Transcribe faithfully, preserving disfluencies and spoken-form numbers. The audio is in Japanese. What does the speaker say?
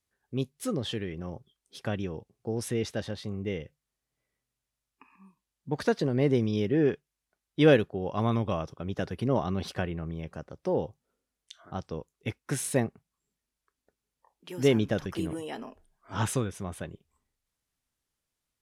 みっつの種類の光を合成した写真で、僕たちの目で見えるいわゆるこう天の川とか見た時のあの光の見え方と、はい、あと X 線で見た時の、あ、そうです、まさに